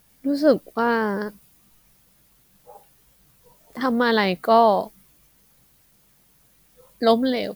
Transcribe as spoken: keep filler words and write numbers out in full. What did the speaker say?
รู้สึกว่าทำอะไรก็ล้มเหลว